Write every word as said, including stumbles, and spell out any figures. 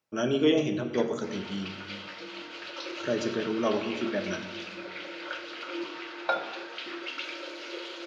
แล้วนี่ก็ยังเห็นทำตัวปกติดีใครจะไปรู้เราว่าเขาคิดแบบนั้น